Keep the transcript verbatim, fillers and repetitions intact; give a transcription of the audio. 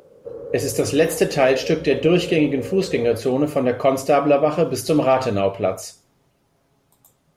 Es ist das letzte Teilstück der durchgängigen Fußgängerzone von der Konstablerwache bis zum Rathenauplatz.